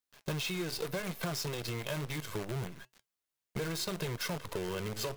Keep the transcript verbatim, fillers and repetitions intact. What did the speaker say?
and she is a very fascinating and beautiful woman. There is something tropical and exotic